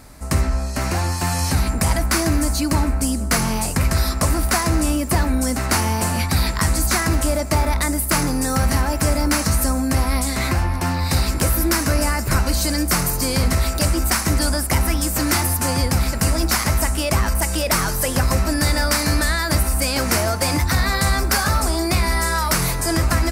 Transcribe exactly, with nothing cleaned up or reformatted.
Got a feeling that you won't be back. Over fighting, yeah, you're done with that. I'm just trying to get a better understanding of how I could have made you so mad. Guess this number, yeah, I probably shouldn't text it. Can't be talking to those guys I used to mess with. If you ain't trying to talk it out, talk it out. Say you're hoping that I'll end my listen. Well, then I'm going now. Gonna find a